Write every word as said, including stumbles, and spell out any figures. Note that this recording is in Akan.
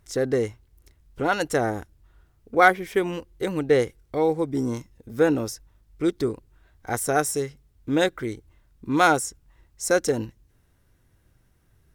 kyerɛ planet a wɔahwehwɛ mu ehu dɛ ɔwɔ hɔ bi nye Venus, Pluto, Asase, Mercury, Mars, Saturn,